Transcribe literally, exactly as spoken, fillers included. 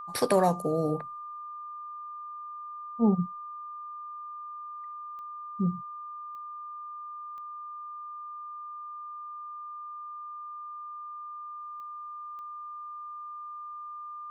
아프더라고. 어, 응.